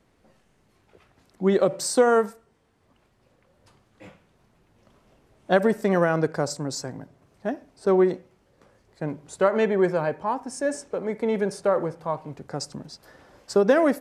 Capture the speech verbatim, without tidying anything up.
we observe everything around the customer segment. Okay? So we can start maybe with a hypothesis, but we can even start with talking to customers. So there we